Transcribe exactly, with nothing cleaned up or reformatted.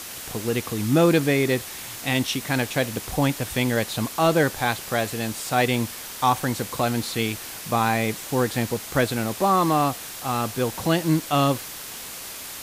politically motivated. And she kind of tried to point the finger at some other past presidents, citing offerings of clemency by, for example, President Obama, uh, Bill Clinton, of